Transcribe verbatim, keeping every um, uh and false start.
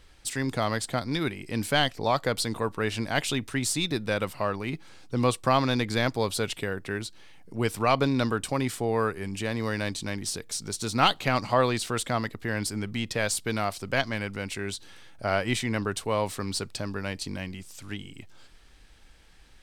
mainstream comics continuity. In fact, Lockup's incorporation actually preceded that of Harley, the most prominent example of such characters, with Robin number twenty-four in January nineteen ninety-six. This does not count Harley's first comic appearance in the B T A S spin-off The Batman Adventures, uh, issue number twelve from September nineteen ninety-three.